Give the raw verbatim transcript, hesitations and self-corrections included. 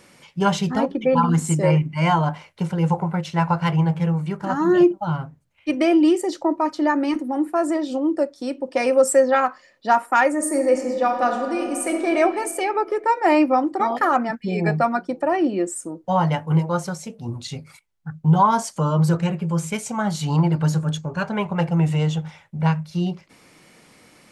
E eu achei Ai, tão que legal essa delícia. ideia dela, que eu falei, eu vou compartilhar com a Karina, quero ouvir o que ela tem pra Ai, falar. que delícia de compartilhamento. Vamos fazer junto aqui, porque aí você já, já faz esse exercício de autoajuda e, e sem querer eu recebo aqui também. Vamos trocar, minha amiga. Ótimo. Estamos aqui para isso. Olha, o negócio é o seguinte. Nós vamos, eu quero que você se imagine, depois eu vou te contar também como é que eu me vejo daqui